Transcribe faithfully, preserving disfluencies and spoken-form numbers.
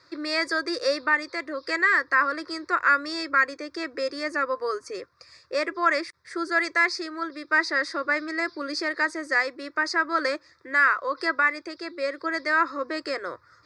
মেয়ে যদি এই বাড়িতে ঢোকে না তাহলে কিন্তু আমি এই বাড়ি থেকে বেরিয়ে যাব বলছি। এরপরে সুচরিতা, শিমুল, বিপাশা সবাই মিলে পুলিশের কাছে যায়। বিপাশা বলে, না, ওকে বাড়ি থেকে বের করে দেওয়া হবে কেন?